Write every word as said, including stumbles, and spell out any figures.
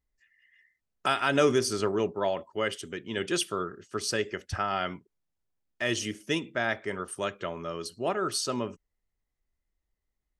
I, I know this is a real broad question, but, you know, just for, for sake of time, as you think back and reflect on those, what are some of